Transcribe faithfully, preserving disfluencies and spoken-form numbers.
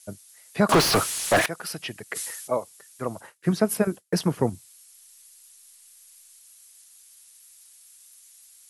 فيها قصه، يعني فيها قصه تشدك. اه، دراما. في مسلسل اسمه فروم.